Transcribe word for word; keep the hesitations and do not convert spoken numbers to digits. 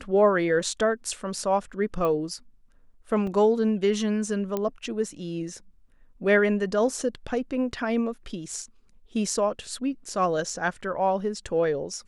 soft warrior starts from soft repose, from golden visions and voluptuous ease, where in the dulcet piping time of peace he sought sweet solace after all his toils.